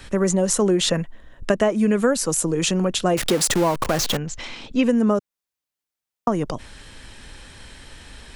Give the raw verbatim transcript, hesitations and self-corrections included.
There is no solution, but that universal solution which life gives to all questions, even the most valuable.